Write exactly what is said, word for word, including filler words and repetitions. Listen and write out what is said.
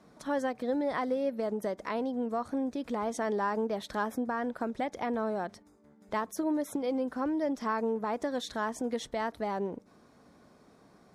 Häuser-Grimmel-Allee werden seit einigen Wochen die Gleisanlagen der Straßenbahn komplett erneuert. Dazu müssen in den kommenden Tagen weitere Straßen gesperrt werden.